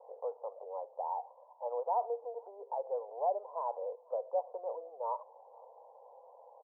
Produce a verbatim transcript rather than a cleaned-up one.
or something like that. And without missing a beat, I just let him have it, but definitely not